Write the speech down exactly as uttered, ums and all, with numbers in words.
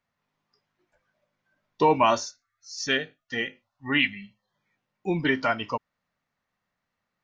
Thomas C. T. Reeve, un británico.